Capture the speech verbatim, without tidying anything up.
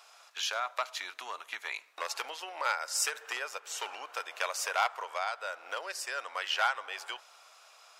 já a partir do ano que vem. Nós temos uma certeza absoluta de que ela será aprovada não esse ano, mas já no mês de outubro.